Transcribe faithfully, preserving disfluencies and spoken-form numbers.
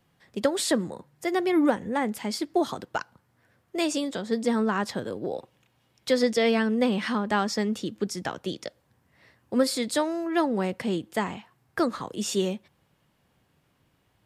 你懂什么？在那边软烂才是不好的吧。内心总是这样拉扯的我，就是这样内耗到身体不知倒地的。我们始终认为可以再更好一些，